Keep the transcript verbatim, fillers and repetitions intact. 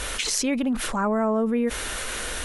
Just see you're getting flour all over your...